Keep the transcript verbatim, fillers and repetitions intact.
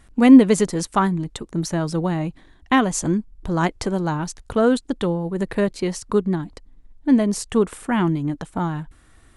When the visitors finally took themselves away, Allison, polite to the last, closed the door with a courteous good night, and then stood frowning at the fire.